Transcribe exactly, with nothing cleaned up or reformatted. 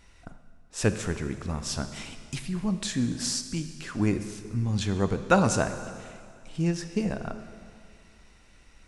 said Frederic Larsan. If you want to speak with Monsieur Robert Darzac, he is here.